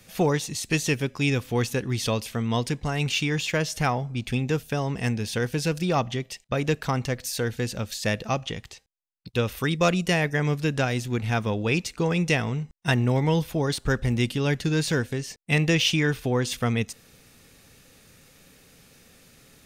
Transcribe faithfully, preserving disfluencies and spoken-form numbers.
Force, specifically the force that results from multiplying shear stress tau between the film and the surface of the object by the contact surface of said object. The free body diagram of the dies would have a weight going down, a normal force perpendicular to the surface, and a shear force from its